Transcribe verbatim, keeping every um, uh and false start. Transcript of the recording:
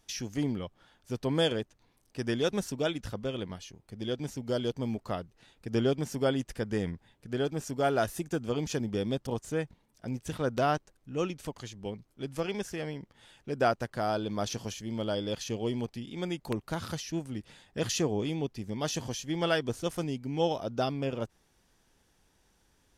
קשובים לו. זאת אומרת, כדי להיות מסוגל להתחבר למשהו, כדי להיות מסוגל להיות ממוקד, כדי להיות מסוגל להתקדם, כדי להיות מסוגל להשיג את הדברים שאני באמת רוצה, אני צריך לדעת לא לדפוק חשבון לדברים מסוימים. לדעת הקהל, למה שחושבים עליי, לאיך שרואים אותי. אם אני כל כך חשוב לי איך שרואים אותי ומה שחושבים עליי, בסוף אני אגמור אדם מרתק.